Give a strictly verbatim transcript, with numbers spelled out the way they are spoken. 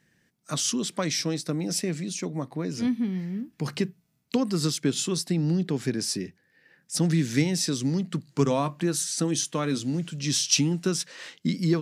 as suas paixões também a serviço de alguma coisa. Uhum. Porque todas as pessoas têm muito a oferecer. São vivências muito próprias, são histórias muito distintas. E, e eu